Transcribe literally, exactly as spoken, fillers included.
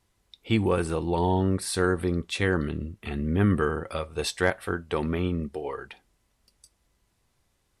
He was a long-serving chairman and member of the Stratford Domain Board.